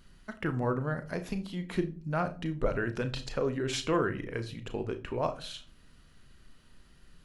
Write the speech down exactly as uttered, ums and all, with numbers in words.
Doctor Mortimer, I think you could not do better than to tell your story as you told it to us.